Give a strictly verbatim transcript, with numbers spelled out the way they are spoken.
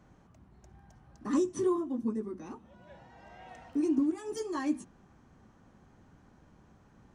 나이트로 한번 보내볼까요? 여긴 노량진 나이트.